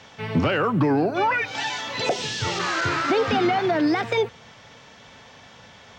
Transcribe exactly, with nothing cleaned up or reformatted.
They're great! Think they learned their lesson?